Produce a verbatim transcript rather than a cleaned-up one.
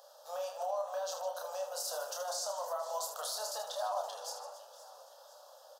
made more measurable commitments to address some of our most persistent challenges.